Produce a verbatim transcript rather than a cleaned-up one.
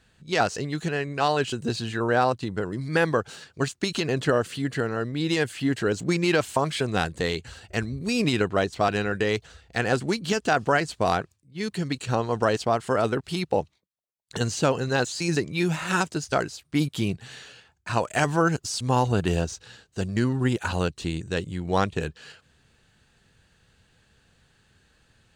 Yes, and you can acknowledge that this is your reality, but remember, we're speaking into our future, and our immediate future is we need a function that day, and we need a bright spot in our day. And as we get that bright spot, you can become a bright spot for other people. And so in that season, you have to start speaking, however small it is, the new reality that you wanted.